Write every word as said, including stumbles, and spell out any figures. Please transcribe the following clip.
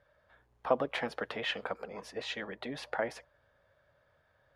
Public transportation companies issue reduced price